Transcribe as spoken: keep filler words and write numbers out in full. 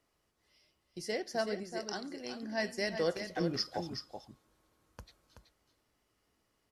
Ich selbst habe diese Angelegenheit sehr deutlich angesprochen.